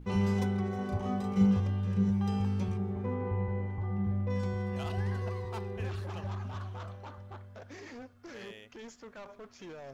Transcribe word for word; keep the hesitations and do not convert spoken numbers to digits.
Gehst du kaputt hier?